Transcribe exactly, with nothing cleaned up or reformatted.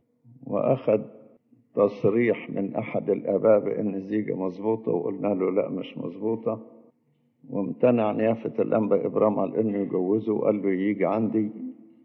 وأخذ تصريح من أحد الآباء بأن الزيجة مظبوطة، وقلنا له لا مش مظبوطة، وامتنع نيافة الأنبا إبرام على أنه يجوزه، وقال له يجي عندي